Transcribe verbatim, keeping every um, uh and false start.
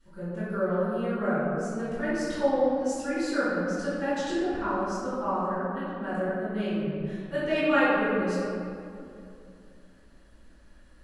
welcomed the girl, and he arose, and the prince told his three servants to fetch to the palace the father and mother of the maiden, that they might witness